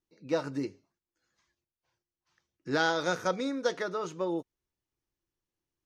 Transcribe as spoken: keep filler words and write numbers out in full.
garder. La Rachamim d'Akadosh Baruch